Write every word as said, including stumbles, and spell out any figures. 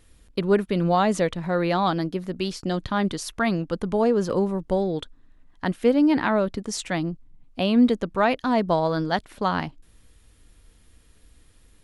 It would have been wiser to hurry on and give the beast no time to spring, but the boy was overbold, and fitting an arrow to the string, aimed at the bright eyeball and let fly.